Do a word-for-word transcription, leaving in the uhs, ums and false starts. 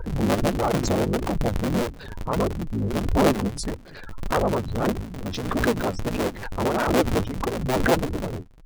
তোমাদের গাড়ি চালানোর কথা ভেবে আমার মন পড়ে যাচ্ছে। আর আমার ভাই শিক্ষকের কাছ থেকে আমার আরো কোচিং করে দরকার হতে পারে।